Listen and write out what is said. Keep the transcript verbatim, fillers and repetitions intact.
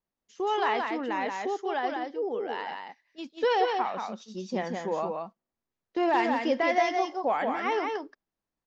说来就来，说不来就不来，你最好是提前说，对吧？你给大家一个活儿，哪有